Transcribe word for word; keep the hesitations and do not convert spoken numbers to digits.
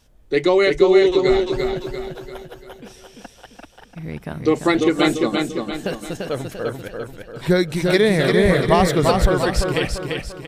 They go after the little guy. Here he comes. The friendship venture. Get in here. Get in here. Bosco's a perfect skate.